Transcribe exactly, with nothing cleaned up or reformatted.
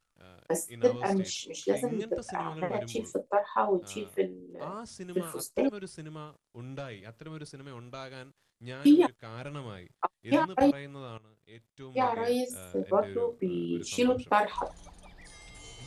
بس in our تبقى state. مش مش لازم ഇങ്ങനത്തെ تبقى സിനിമകൾ عمالة تشيل വരുമ്പോൾ في الطرحة وتشيل في ال- ആ സിനിമ في الفستان. അത്തരമൊരു സിനിമ ഉണ്ടായി അത്തരമൊരു സിനിമ ഉണ്ടാകാൻ ഞാൻ في ഒരു കാരണമായി في എന്ന് عرايس പറയുന്നതാണ് ഏറ്റവും في വലിയ عرايس آه، എൻ്റെ برضو ഒരു آه، ഒരു بيشيلوا സന്തോഷം. الطرحة